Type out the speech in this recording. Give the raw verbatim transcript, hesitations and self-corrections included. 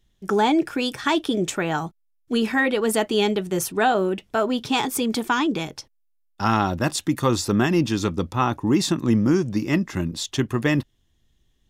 Glen Creek Hiking Trail. We heard it was at the end of this road, but we can't seem to find it. Ah, that's because the managers of the park recently moved the entrance to prevent